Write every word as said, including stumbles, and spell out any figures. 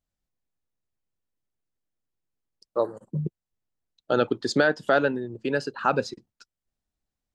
طبعا. انا كنت سمعت فعلا ان في ناس اتحبست